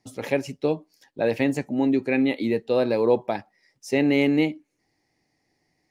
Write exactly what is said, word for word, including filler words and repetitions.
nuestro ejército, la defensa común de Ucrania y de toda la Europa. C N N